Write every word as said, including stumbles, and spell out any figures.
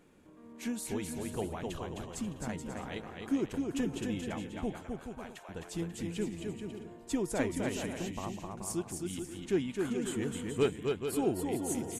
之所以能够完成近代以来各种政治力量不可完成的艰巨任务，就在于始终把马克思主义这一科学理论作为自己